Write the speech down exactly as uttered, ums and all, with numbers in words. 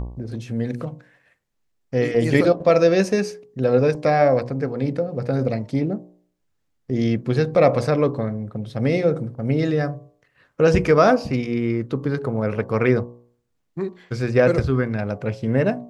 de Xochimilco. Y, Eh, y Yo he ido un eso, par de veces y la verdad está bastante bonito, bastante tranquilo. Y pues es para pasarlo con, con tus amigos, con tu familia. Ahora sí que vas y tú pides como el recorrido. mm, Entonces ya te pero suben a la trajinera